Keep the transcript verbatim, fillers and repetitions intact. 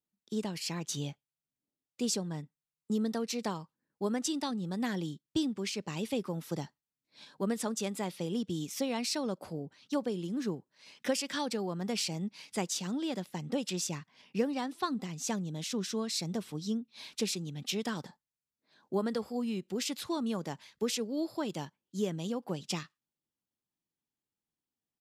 一到十二节，弟兄们，你们都知道，我们进到你们那里并不是白费功夫的。我们从前在腓立比虽然受了苦，又被凌辱，可是靠着我们的神，在强烈的反对之下，仍然放胆向你们述说神的福音，这是你们知道的。我们的呼吁不是错谬的，不是污秽的，也没有诡诈。